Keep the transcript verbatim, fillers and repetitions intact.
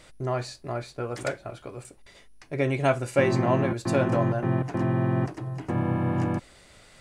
Nice, nice little effect. Now it's got the... Again, you can have the phasing on. It was turned on then.